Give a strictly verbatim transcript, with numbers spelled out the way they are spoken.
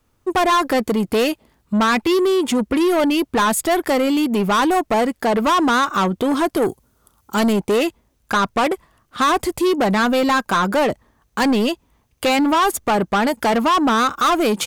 પરંપરાગત રીતે માટીની ઝૂંપડીઓની પ્લાસ્ટર કરેલી દિવાલો પર કરવામાં આવતું હતું અને તે કાપડ, હાથથી બનાવેલા કાગળ અને કેનવાસ પર પણ કરવામાં આવે છે.